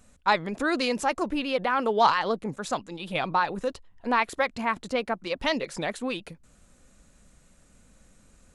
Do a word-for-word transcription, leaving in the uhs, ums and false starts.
I've been through the encyclopedia down to Y looking for something you can't buy with it, and I expect to have to take up the appendix next week.